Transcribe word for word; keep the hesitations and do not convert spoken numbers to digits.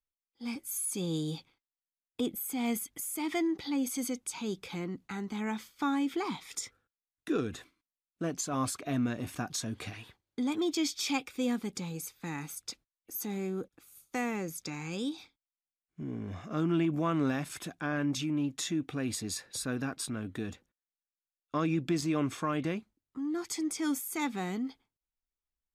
Let's see. It says seven places are taken and there are five left. Good. Let's ask Emma if that's okay. Let me just check the other days first. So, Thursday. Hmm, only one left and you need two places, so that's no good. Are you busy on Friday? Not until seven.